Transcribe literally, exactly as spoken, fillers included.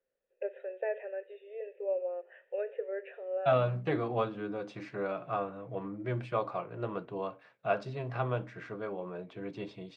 的存在才能继续运作吗？我们岂不是成了？嗯，这个我觉得其实，嗯，我们并不需要考虑那么多，啊，毕竟他们只是为我们就是进行一些